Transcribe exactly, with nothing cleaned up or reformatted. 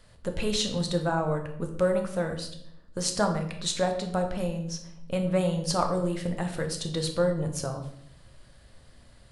The patient was devoured with burning thirst. The stomach, distracted by pains, in vain sought relief in efforts to disburden itself.